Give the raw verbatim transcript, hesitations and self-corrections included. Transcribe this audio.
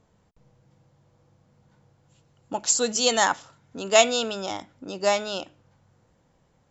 максудинов не гони меня не гони